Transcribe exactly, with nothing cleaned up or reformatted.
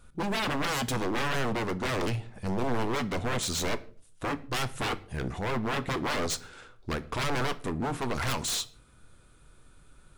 We rode away to the lower end of the gully, and then we led the horses up, foot by foot, and hard work it was, like climbing up the roof of a house.